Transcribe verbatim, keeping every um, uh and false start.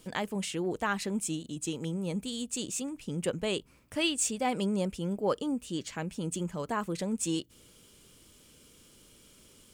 iPhone 十五大升级以及明年第一季新品准备，可以期待明年苹果硬体产品镜头大幅升级。